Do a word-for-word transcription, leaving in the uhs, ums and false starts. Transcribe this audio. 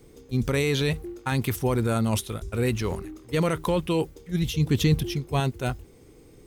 imprese anche fuori dalla nostra regione. Abbiamo raccolto più di cinquecentocinquanta